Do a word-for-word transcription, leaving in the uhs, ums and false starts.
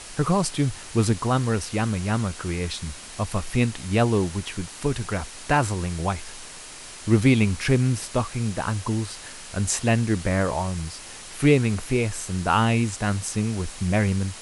Her costume was a glamorous Yama Yama creation of a faint yellow which would photograph dazzling white, revealing trim stockinged ankles and slender bare arms, framing face and eyes dancing with merriment